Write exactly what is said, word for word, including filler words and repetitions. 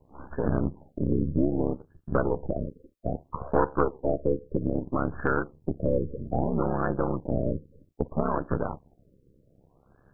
and we do but it's a, a corporate effort to make my shirt because although I don't have the talent for that,